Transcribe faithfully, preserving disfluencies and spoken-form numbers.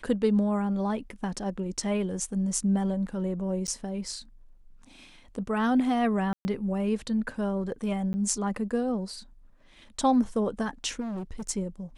could be more unlike that ugly tailor's than this melancholy boy's face. The brown hair round it waved and curled at the ends like a girl's. Tom thought that truly pitiable.